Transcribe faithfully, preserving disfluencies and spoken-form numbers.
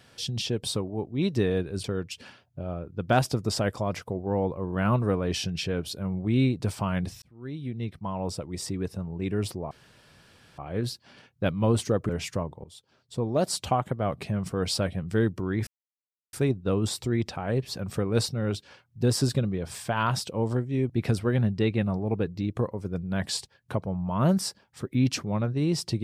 So what we did is search uh, the best of the psychological world around relationships, and we defined three unique models that we see within leaders' lives that most represent their struggles. So let's talk about, Kim, for a second, very briefly, those three types. And for listeners, this is going to be a fast overview because we're going to dig in a little bit deeper over the next couple months for each one of these to